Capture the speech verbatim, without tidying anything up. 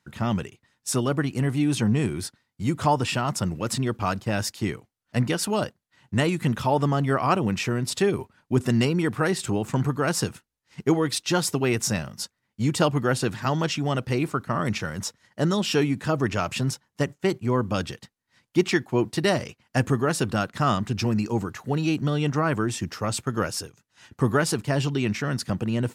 or comedy, celebrity interviews or news, you call the shots on what's in your podcast queue. And guess what? Now you can call them on your auto insurance too with the Name Your Price tool from Progressive. It works just the way it sounds. You tell Progressive how much you want to pay for car insurance, and they'll show you coverage options that fit your budget. Get your quote today at Progressive dot com to join the over twenty-eight million drivers who trust Progressive. Progressive Casualty Insurance Company and